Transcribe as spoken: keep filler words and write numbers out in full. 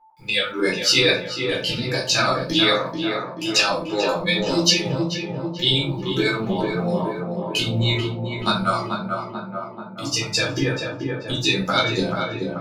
Nio dwe acel kine ka cawa abiro ki cawa aboro me odiechieng piny obedo moro ki nyim manok iceng ca abiro iceng parija